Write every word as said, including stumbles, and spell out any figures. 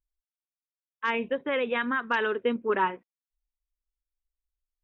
A esto se le llama valor temporal.